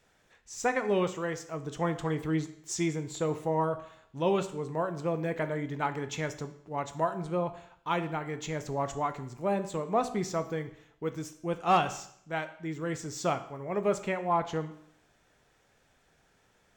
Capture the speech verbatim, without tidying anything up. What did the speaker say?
Second lowest race of the twenty twenty-three season so far. Lowest was Martinsville. Nick, I know you did not get a chance to watch Martinsville. I did not get a chance to watch Watkins Glen, so it must be something with this with us that these races suck. When one of us can't watch them,